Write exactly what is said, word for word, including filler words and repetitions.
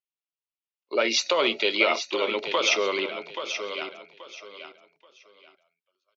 La història té diàspora en l'ocupació de l'Iran.